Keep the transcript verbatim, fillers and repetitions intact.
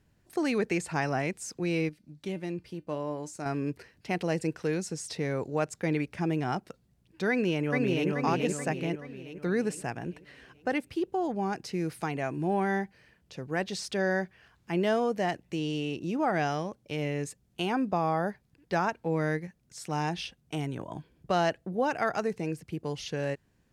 Hopefully with these highlights, we've given people some tantalizing clues as to what's going to be coming up during the annual during meeting, the annual August second meeting, through the seventh. But if people want to find out more, to register, I know that the U R L is ambar.org slash annual. But what are other things that people should